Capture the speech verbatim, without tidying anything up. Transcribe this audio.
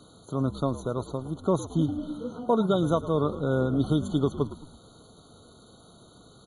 Strony ksiądz Jarosław Witkowski, organizator Michalickiego spotkania.